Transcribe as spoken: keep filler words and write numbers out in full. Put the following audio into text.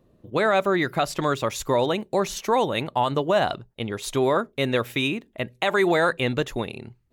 wherever your customers are scrolling or strolling on the web, in your store, in their feed, and everywhere in between.